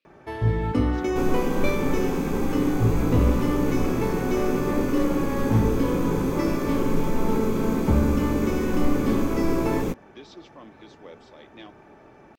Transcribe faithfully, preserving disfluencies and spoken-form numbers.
This is from his website. Now,